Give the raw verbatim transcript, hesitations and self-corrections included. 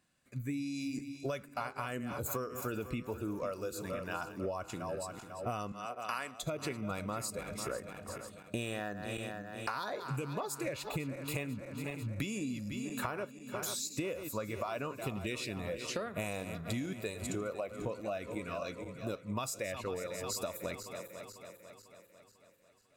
The like I, I'm for for the people who are listening and not watching this, um, I'm touching my mustache right now, and, and I the mustache can can be be kind of stiff. Like if I don't condition it sure. and do things to it, like put like you know like the mustache oil and stuff like that.